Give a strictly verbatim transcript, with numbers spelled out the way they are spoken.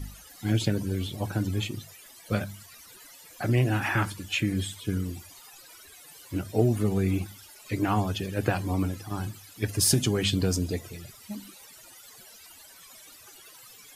I understand that there's all kinds of issues, but I may not have to choose to, you know, overly acknowledge it at that moment in time if the situation doesn't dictate it.